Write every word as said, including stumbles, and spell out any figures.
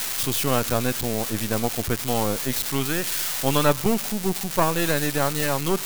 sociaux Internet ont évidemment complètement euh, explosé. On en a beaucoup beaucoup parlé l'année dernière, notamment